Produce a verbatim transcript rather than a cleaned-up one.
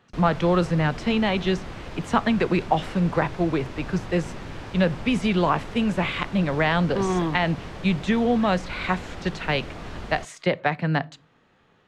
My daughters are now teenagers. It's something that we often grapple with because there's, you know, busy life, things are happening around us, mm. and you do almost have to take that step back and that